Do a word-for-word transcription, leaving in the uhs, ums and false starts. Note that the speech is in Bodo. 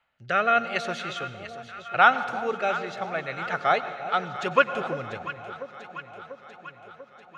दालान एस'सिएशननि रां थुबुर गाज्रि सामलायनायनि थाखाय आं जोबोद दुखु मोनदों।